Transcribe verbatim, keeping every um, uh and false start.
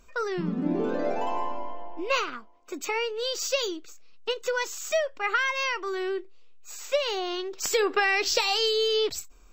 balloon. Now, to turn these shapes into a super hot air balloon, sing Super Shapes!